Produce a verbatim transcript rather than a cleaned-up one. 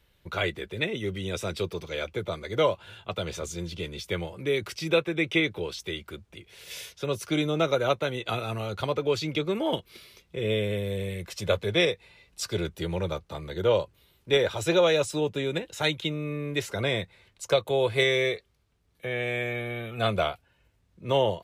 書いててね、郵便屋さんちょっととかやってたんだけど、熱海殺人事件にしても。で、口立てで稽古をしていくっていう。その作りの中で熱海、あ, あの、蒲田行進曲も、えー、口立てで作るっていうものだったんだけど、で、長谷川康夫というね、最近ですかね、塚公平、えー、なんだ、の、